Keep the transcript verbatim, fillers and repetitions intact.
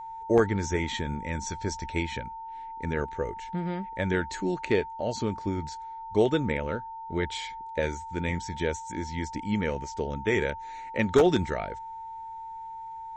organization and sophistication in their approach. Mm-hmm. And their toolkit also includes Golden Mailer, which, as the name suggests, is used to email the stolen data, and Golden Drive,